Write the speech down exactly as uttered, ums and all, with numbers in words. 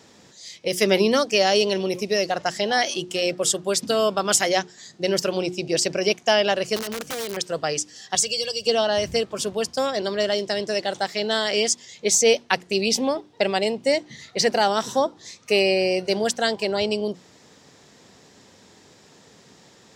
eh, femenino que hay en el municipio de Cartagena y que, por supuesto, va más allá de nuestro municipio. Se proyecta en la región de Murcia y en nuestro país. Así que yo lo que quiero agradecer, por supuesto, en nombre del Ayuntamiento de Cartagena, es ese activismo permanente, ese trabajo que demuestran que no hay ningún